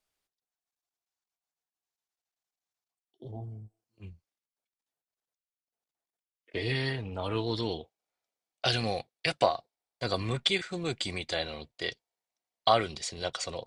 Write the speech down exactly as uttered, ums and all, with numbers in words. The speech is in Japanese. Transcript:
おー、うん。ええ、なるほど。あ、でも、やっぱ、なんか向き不向きみたいなのってあるんですね。なんかその、